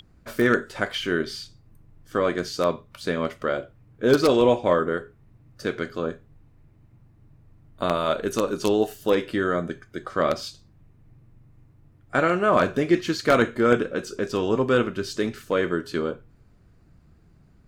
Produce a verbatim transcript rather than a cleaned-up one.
Favorite textures for like a sub sandwich bread. It is a little harder, typically. Uh, it's a it's a little flakier on the the crust. I don't know. I think it's just got a good. It's it's a little bit of a distinct flavor to it.